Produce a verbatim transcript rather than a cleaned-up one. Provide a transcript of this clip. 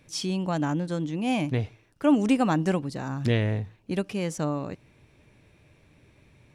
지인과 나누던 중에 네. 그럼 우리가 만들어보자. 네. 이렇게 해서